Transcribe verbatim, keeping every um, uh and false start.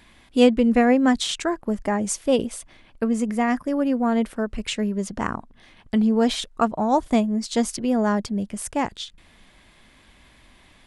He had been very much struck with Guy's face. It was exactly what he wanted for a picture he was about, and he wished of all things just to be allowed to make a sketch.